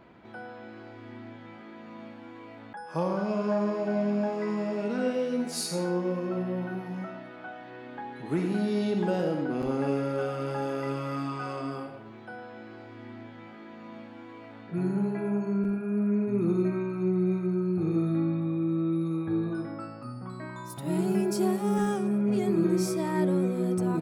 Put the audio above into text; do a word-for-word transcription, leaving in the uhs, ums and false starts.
Heart and soul, remember Ooh. Stranger in the shadow, the dark